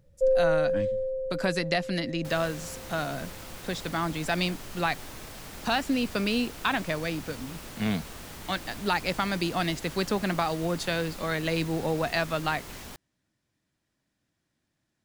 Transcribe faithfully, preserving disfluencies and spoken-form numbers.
Uh, Thank you. Because it definitely does uh, push the boundaries. I mean, like, personally, for me, I don't care where you put me. Mm. On, like, if I'm going to be honest, if we're talking about award shows or a label or whatever, like,